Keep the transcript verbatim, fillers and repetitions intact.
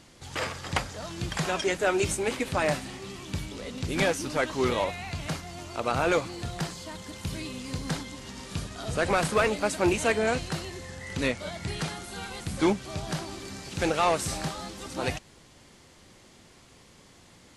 Ich glaube, die hätte am liebsten mitgefeiert. Inga ist total cool drauf. Aber hallo. Sag mal, hast du eigentlich was von Lisa gehört? Nee. Du? Ich bin raus. Das war eine